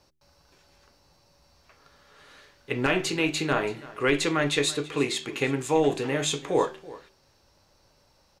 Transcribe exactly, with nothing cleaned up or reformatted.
In nineteen eighty-nine, Greater Manchester Police became involved in air support